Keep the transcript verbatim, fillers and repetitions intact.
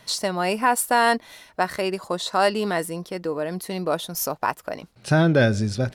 اجتماعی هستن و خیلی خوشحالیم از اینکه دوباره میتونیم باشون صحبت کنیم. ترنده عزیز، وقتی